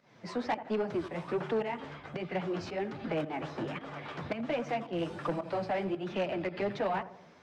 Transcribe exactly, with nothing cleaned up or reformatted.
sus activos de infraestructura de transmisión de energía. La empresa, que como todos saben dirige Enrique Ochoa,